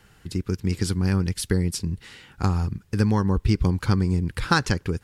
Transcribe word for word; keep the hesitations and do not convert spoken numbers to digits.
deep with me because of my own experience and um, the more and more people I'm coming in contact with.